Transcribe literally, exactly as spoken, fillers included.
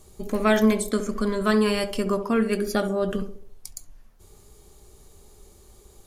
upoważniać do wykonywania jakiegokolwiek zawodu.